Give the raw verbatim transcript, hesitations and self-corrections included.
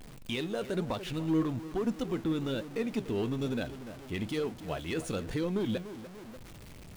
എല്ലാത്തരം ഭക്ഷണങ്ങളോടും പൊരുത്തപ്പെട്ടുവെന്ന് എനിക്ക് തോന്നുന്നതിനാൽ എനിക്ക് വലിയ ശ്രദ്ധയൊന്നുമില്ല.